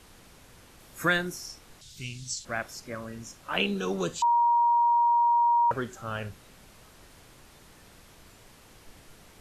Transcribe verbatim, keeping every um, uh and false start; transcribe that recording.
Friends, fiends, rapscallions, I know what every time.